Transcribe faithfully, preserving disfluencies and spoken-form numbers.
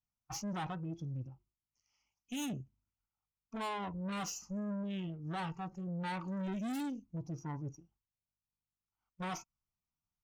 مفهوم وحدت بهتون بدم. این با مفهوم وحدت مقوله‌ای متفاوته.